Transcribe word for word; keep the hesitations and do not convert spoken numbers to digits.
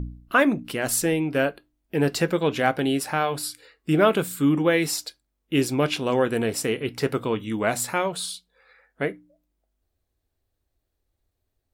I'm guessing that in a typical Japanese house, the amount of food waste is much lower than, I say, a typical U S house, right?